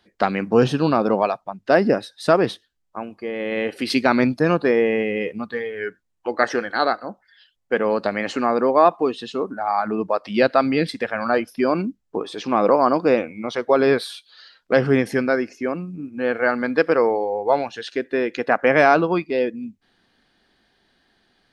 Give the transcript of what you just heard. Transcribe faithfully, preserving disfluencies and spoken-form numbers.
También puede ser una droga las pantallas, ¿sabes? Aunque físicamente no te, no te ocasione nada, ¿no? Pero también es una droga, pues eso, la ludopatía también, si te genera una adicción, pues es una droga, ¿no? Que no sé cuál es la definición de adicción eh, realmente, pero vamos, es que te, que te apegue a algo y que